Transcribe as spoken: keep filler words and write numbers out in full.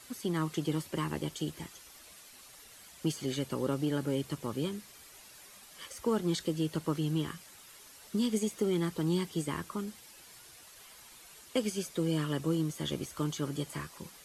Musí naučiť rozprávať a čítať. Myslíš, že to urobí, lebo jej to poviem? Skôr, než keď jej to poviem ja. Neexistuje na to nejaký zákon? Existuje, ale bojím sa, že by skončil v decáku.